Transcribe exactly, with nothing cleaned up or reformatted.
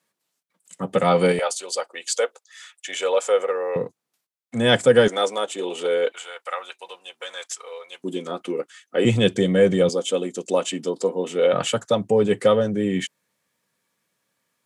a práve jazdil za Quickstep, čiže Lefevre nejak tak aj naznačil, že, že pravdepodobne Bennett nebude na Tour. A i hneď tie médiá začali to tlačiť do toho, že a však tam pôjde Cavendish,